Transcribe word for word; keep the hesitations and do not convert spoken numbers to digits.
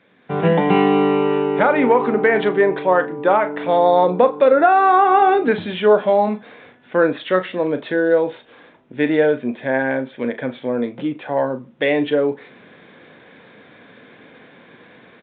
Howdy, welcome to Banjo Van Clark dot com. This is your home for instructional materials, videos, and tabs when it comes to learning guitar, banjo,